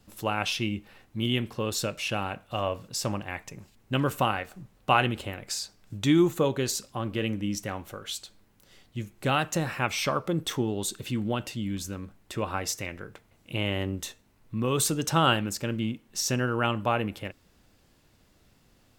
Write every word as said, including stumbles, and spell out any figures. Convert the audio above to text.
flashy, medium close-up shot of someone acting. Number five, body mechanics. Do focus on getting these down first. You've got to have sharpened tools if you want to use them to a high standard. And most of the time, it's going to be centered around body mechanics.